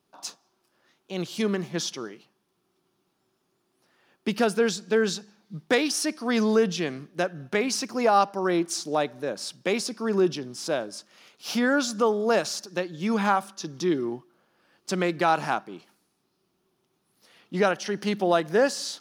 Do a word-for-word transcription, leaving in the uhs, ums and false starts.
in human history. Because there's, there's basic religion that basically operates like this. Basic religion says, here's the list that you have to do to make God happy. You got to treat people like this.